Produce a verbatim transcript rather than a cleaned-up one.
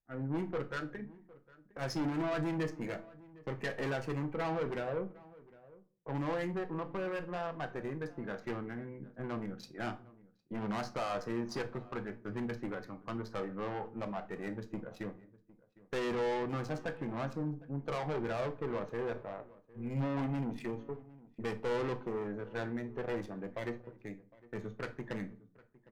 es muy importante, así uno no vaya a investigar, porque el hacer un trabajo de grado, uno, ve, uno puede ver la materia de investigación en, en la universidad, y uno hasta hace ciertos proyectos de investigación cuando está viendo la materia de investigación, pero no es hasta que uno hace un, un trabajo de grado que lo hace de verdad muy minucioso, de todo lo que es realmente revisión de pares, porque eso es prácticamente